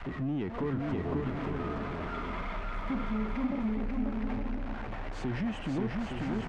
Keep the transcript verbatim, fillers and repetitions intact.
ni école qui école. C'est juste une autre, juste une autre.